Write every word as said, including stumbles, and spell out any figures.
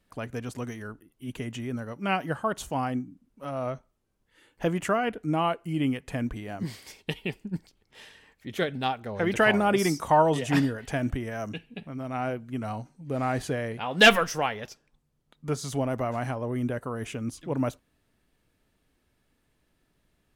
Like they just look at your E K G and they go, nah, your heart's fine. Uh, have you tried not eating at ten p.m.? Have you tried not going Have you to tried Carl's? Not eating Carl's yeah. Junior at ten p.m.? And then I, you know, then I say, I'll never try it. This is when I buy my Halloween decorations. What am I